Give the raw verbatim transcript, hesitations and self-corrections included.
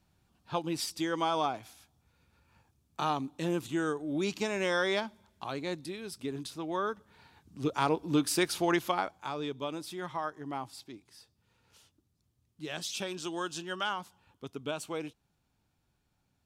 Help me steer my life. Um, and if you're weak in an area, all you got to do is get into the Word. Luke six forty-five, out of the abundance of your heart, your mouth speaks. Yes, change the words in your mouth, but the best way to